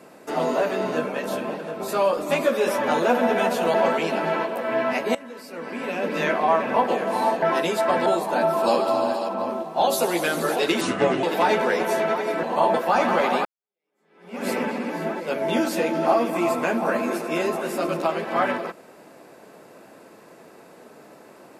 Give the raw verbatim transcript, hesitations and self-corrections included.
eleven dimensional. So think of this eleven dimensional arena. And in this arena, there are bubbles. And each bubbles that float. Also remember that each bubble vibrates. Bubble vibrating music. The music of these membranes is the subatomic particle.